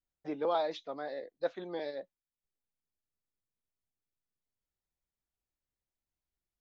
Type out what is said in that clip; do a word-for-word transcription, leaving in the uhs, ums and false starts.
اللي هو قشطه، ما- ده فيلم.